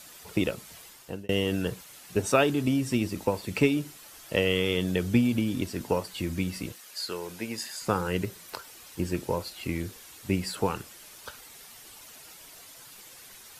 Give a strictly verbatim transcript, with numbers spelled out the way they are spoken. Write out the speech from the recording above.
theta, and then the side D C is equals to K, and the B D is equals to B C. So this side is equals to this one.